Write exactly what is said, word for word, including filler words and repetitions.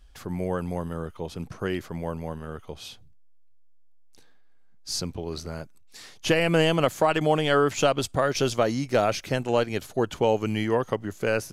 for more and more miracles and pray for more and more miracles. Simple as that. J M and M on a Friday morning, Erev Shabbos, Parshas Vayigash, candlelighting at four twelve in New York. Hope you're fast.